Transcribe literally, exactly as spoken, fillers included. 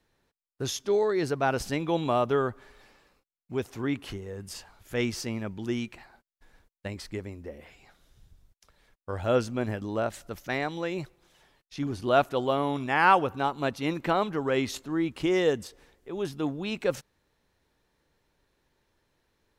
The story is about a single mother with three kids facing a bleak Thanksgiving day. Her husband had left the family. She was left alone now with not much income to raise three kids. It was the week of